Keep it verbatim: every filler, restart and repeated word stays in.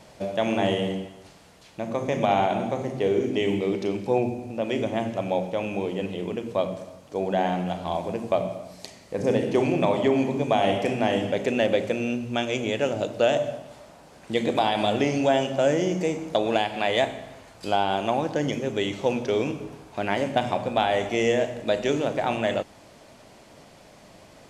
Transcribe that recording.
Trong này nó có cái bà, nó có cái chữ điều ngự trượng phu, chúng ta biết rồi ha, là một trong mười danh hiệu của Đức Phật. Cù Đàm là họ của Đức Phật. Và thưa đại chúng, nội dung của cái bài kinh này, bài kinh này bài kinh mang ý nghĩa rất là thực tế. Những cái bài mà liên quan tới cái tụ lạc này á là nói tới những cái vị khôn trưởng. Hồi nãy chúng ta học cái bài kia, bài trước là cái ông này là